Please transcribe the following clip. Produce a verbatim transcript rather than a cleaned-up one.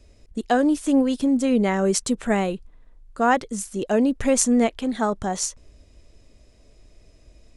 The only thing we can do now is to pray. God is the only person that can help us.